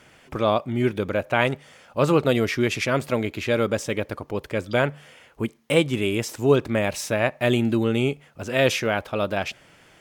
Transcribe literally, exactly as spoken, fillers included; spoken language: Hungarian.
a Mur de Bretagne, az volt nagyon súlyos, és Armstrongék is erről beszélgettek a podcastben, hogy egyrészt volt mersze elindulni az első áthaladás